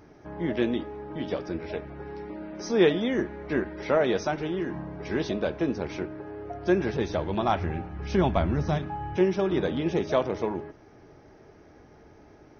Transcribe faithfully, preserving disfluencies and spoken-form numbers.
预侦率预较增值税。四月一日至十二月三十一日执行的政策是，增值税小规模纳税人适用百分之三征收率的应税销售收入